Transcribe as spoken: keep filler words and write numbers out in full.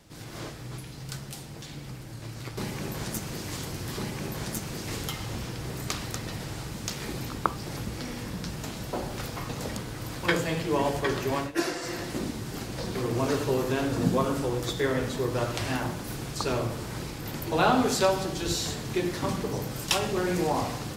I want to thank you all for joining us for a wonderful event and a wonderful experience we're about to have. So allow yourself to just get comfortable right where you are.